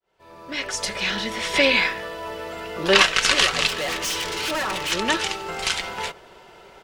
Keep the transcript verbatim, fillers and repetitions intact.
Max took her out of the fair. Luna too, I bet. Well, Luna.